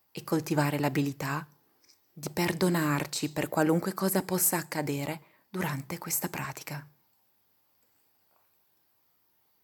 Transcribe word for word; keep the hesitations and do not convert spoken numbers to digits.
e coltivare l'abilità di perdonarci per qualunque cosa possa accadere durante questa pratica.